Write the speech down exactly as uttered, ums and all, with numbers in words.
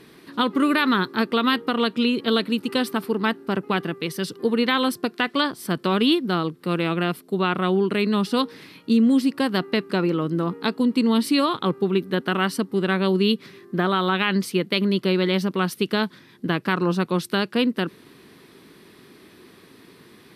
El programa, aclamat per la, la crítica, està format per quatre peces. Obrirà l'espectacle Satori, del coreògraf cubà Raúl Reynoso, i música de Pep Gabilondo. A continuació, el públic de Terrassa podrà gaudir de l'elegància tècnica i bellesa plàstica de Carlos Acosta, que interpreta